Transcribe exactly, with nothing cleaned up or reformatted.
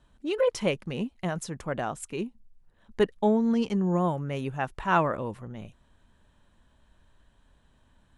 "You may take me," answered Twardowski, "but only in Rome may you have power over me."